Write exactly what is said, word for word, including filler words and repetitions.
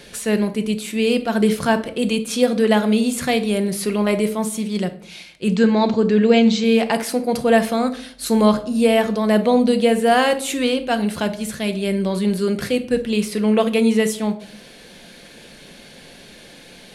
Personnes ont été tuées par des frappes et des tirs de l'armée israélienne, selon la défense civile. Et deux membres de l'O N G Action contre la faim sont morts hier dans la bande de Gaza, tués par une frappe israélienne dans une zone très peuplée, selon l'organisation.